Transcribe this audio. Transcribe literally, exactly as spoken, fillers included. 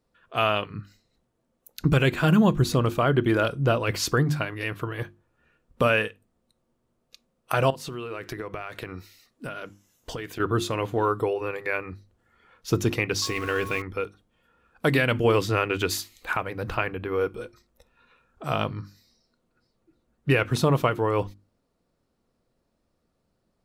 Um, but I kind of want Persona five to be that, that like springtime game for me. But I'd also really like to go back and uh, play through Persona four Golden again, since it came to Steam and everything. But again, it boils down to just having the time to do it. But um, yeah, Persona five Royal.